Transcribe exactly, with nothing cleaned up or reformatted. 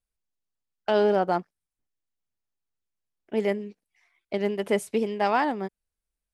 Ağır adam. Elin, elinde tesbihin de var mı?